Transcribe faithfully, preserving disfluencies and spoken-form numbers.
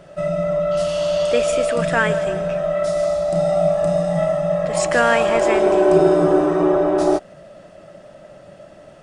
This is what I think. The sky has ended.